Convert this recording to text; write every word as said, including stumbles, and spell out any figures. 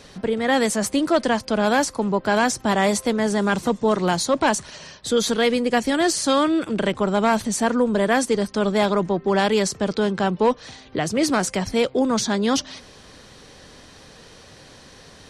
Primera de esas cinco tractoradas convocadas para este mes de marzo por las OPAs. Sus reivindicaciones son, recordaba César Lumbreras, director de Agropopular y experto en campo, las mismas que hace unos años